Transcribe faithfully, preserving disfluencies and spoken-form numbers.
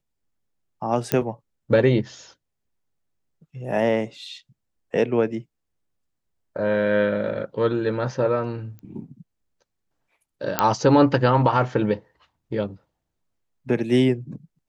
عاصمة. باريس. عاش. حلوة دي. آه قول لي مثلا آه، عاصمة انت كمان بحرف الب. يلا. برلين.